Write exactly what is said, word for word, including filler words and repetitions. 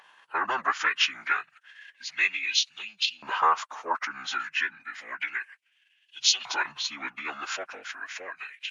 I remember fetching uh, as many as nineteen half-quarterns of gin before dinner, and sometimes he would be on the furtle for a fortnight.